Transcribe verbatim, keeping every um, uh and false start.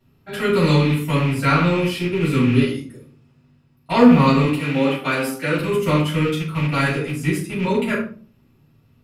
Vector alone from Zano Shibuzo rig. Our model can modify the skeletal structure to comply the existing mocap